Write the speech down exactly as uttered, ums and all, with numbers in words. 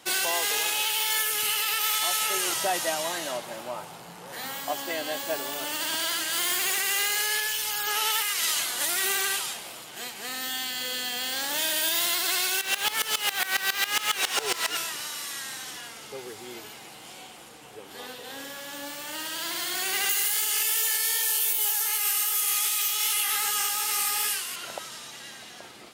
Follow the line. I'll stay inside that line all the time. Watch. I'll stay on that side of the line. It's overheating.